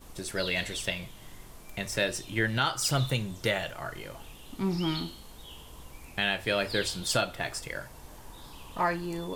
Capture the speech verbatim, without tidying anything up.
which is really interesting, and says, "You're not something dead, are you?" Mm-hmm. And I feel like there's some subtext here. Are you